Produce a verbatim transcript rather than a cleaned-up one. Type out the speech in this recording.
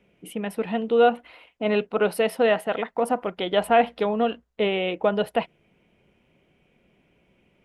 si me surgen dudas en el proceso de hacer las cosas, porque ya sabes que uno eh, cuando está